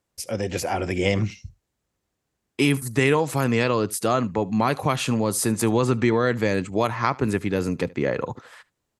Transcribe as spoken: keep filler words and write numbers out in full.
Are they just out of the game? If they don't find the idol, it's done. But my question was, since it was a beware advantage, what happens if he doesn't get the idol?